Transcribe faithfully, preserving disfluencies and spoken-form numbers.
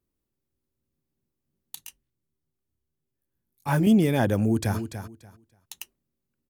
Aminu yana da mota.